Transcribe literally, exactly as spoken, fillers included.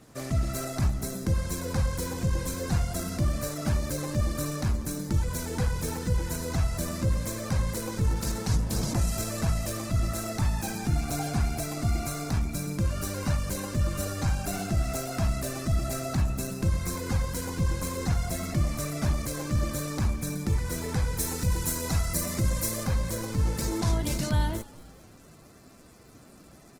Moре гладь.